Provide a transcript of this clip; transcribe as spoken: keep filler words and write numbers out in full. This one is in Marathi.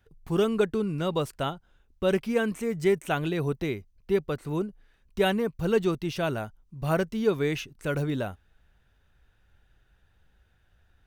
फुरंगटून न बसता परकीयांचे जे चांगले होते ते पचवून त्याने फलज्योतिषाला भारतीय वेष चढविला.